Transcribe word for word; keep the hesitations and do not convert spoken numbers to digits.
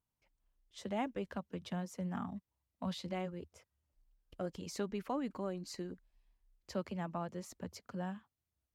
should I break up with Johnson now or should I wait? Okay, so before we go into talking about this particular